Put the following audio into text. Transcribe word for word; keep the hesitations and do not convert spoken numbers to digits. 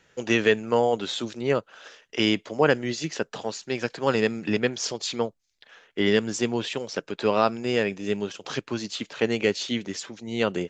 d'événements, de souvenirs. Et pour moi, la musique, ça te transmet exactement les mêmes, les mêmes sentiments et les mêmes émotions. Ça peut te ramener avec des émotions très positives, très négatives, des souvenirs, des,